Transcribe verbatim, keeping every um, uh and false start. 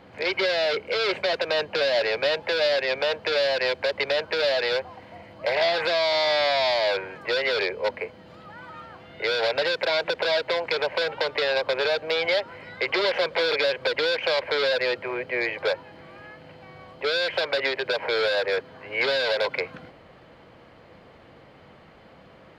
Figyelj, észlelt a mentőerő, mentőerő, mentőerő, Peti, mentőerő. Ez az! Gyönyörű, oké. Okay. Jó van, nagyot rántott rajtunk, ez a front konténernek az eredménye. És gyorsan pörges be, gyorsan a főerőt gyűjts be. Gyorsan begyűjtöd a főerőt. Jó van, oké. Okay.